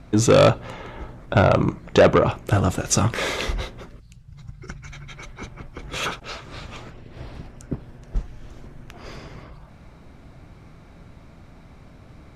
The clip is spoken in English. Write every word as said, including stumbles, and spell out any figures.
is uh, um, Deborah. I love that song.